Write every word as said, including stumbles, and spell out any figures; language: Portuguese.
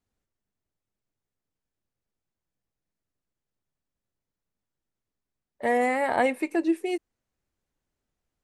É, aí fica difícil.